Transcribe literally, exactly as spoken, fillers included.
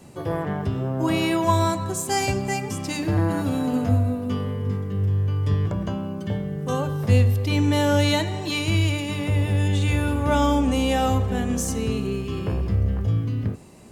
We want the same things too. For fifty million years you roam the open sea.